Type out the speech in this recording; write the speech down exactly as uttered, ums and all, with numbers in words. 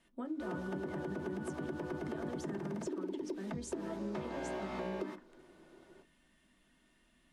One dog lay down at Ben's feet. The other sat on his haunches by her side and laid his head on her lap.